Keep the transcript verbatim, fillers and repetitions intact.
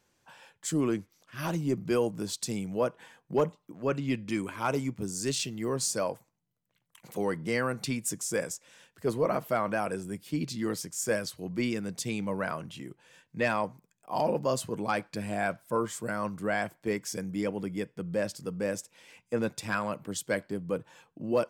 Truly, how do you build this team? What, what, what do you do? How do you position yourself for a guaranteed success? Because what I found out is the key to your success will be in the team around you. Now, all of us would like to have first round draft picks and be able to get the best of the best in the talent perspective. But what